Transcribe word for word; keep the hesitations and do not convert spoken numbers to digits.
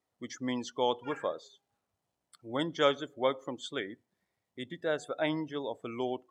which means God with us. When Joseph woke from sleep, he did as the angel of the Lord